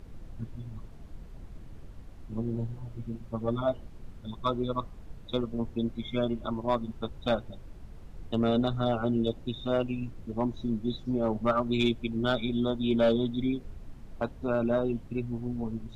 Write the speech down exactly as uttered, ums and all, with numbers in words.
ومن هذه الفضلات القذرة سبب في انتشار الأمراض الفتاكة، كما نهى عن الاغتسال بغمس الجسم أو بعضه في الماء الذي لا يجري حتى لا يكرهه